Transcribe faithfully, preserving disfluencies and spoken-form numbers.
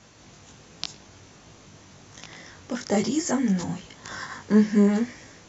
повтори за мной. Угу.